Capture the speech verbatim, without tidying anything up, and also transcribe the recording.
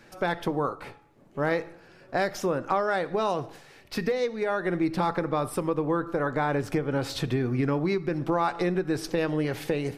Back to work, right? Excellent. All right. Well, today we are going to be talking about some of the work that our God has given us to do. You know, we've been brought into this family of faith